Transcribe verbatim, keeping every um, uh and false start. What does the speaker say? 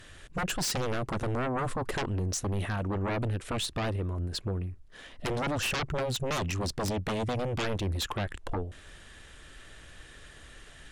Much was sitting up with a more rueful countenance than he had when Robin had first spied him on this morning, and little sharp-nosed Midge was busy bathing and binding his cracked pole.